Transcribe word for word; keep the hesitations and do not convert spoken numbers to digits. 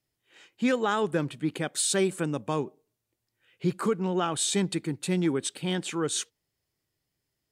He allowed them to be kept safe in the boat. He couldn't allow sin to continue its cancerous